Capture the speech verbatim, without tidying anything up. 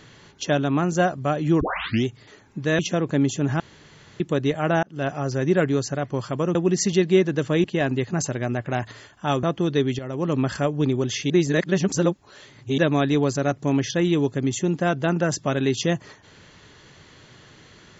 چې له منځه به یوړ. د چارو کمیسیون هم په دې اړه له ازادي رادیو سره په خبرو کې ولسی جرګې د دفاعي کې اندېښنه څرګنده کړه او تاسو د ویجاړولو مخه ونیول شي. د اسرائیل شمسلو د مالیې وزارت په مشرۍ یو کمیسیون ته دنده سپارلې چې